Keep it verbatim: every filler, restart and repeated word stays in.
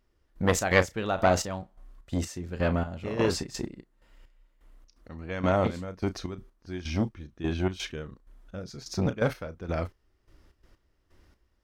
Mais ça respire la passion. Puis c'est vraiment, genre, yeah. c'est, c'est... Vraiment, honnêtement, tout de suite, tu sais, je joue, puis tes jeux, je suis comme... Ah, ça, c'est une ref à de la...